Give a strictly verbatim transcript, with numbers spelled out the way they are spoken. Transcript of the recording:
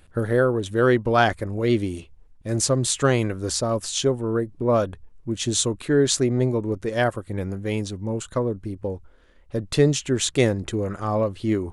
Her hair was very black and wavy, and some strain of the South's chivalric blood, which is so curiously mingled with the African in the veins of most colored people, had tinged her skin to an olive hue.